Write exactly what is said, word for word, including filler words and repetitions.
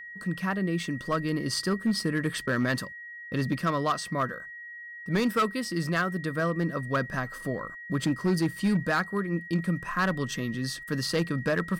concatenation plugin is still considered experimental. It has become a lot smarter. The main focus is now the development of Webpack four, which includes a few backward and incompatible changes for the sake of better performance